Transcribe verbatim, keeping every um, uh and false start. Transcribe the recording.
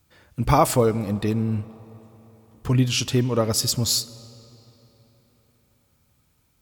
ein paar Folgen, in denen politische Themen oder Rassismus